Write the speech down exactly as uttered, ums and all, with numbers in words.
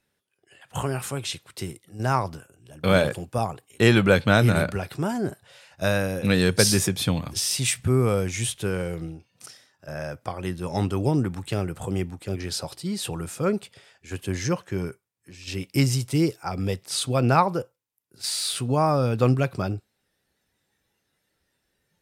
la première fois que j'écoutais Nard, l'album ouais. dont on parle, et, et le Blackman, et ouais. le Blackman, euh, il n'y avait pas de déception là. Si je peux euh, juste euh, euh, parler de On the One, le bouquin, le premier bouquin que j'ai sorti sur le funk, je te jure que j'ai hésité à mettre soit Nard, soit euh, Don Blackman.